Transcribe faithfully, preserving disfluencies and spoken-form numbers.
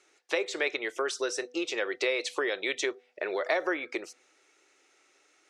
Thanks for making your first listen each and every day. It's free on YouTube and wherever you can